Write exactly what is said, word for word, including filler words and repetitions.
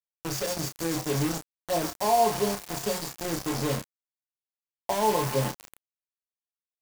the same Spirit that he, and all drink the same Spirit as him. All of them.